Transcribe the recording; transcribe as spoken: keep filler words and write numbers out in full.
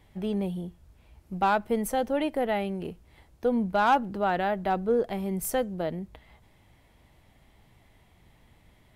दी नहीं, बाप हिंसा थोड़ी कराएंगे। तुम बाप द्वारा डबल अहिंसक बन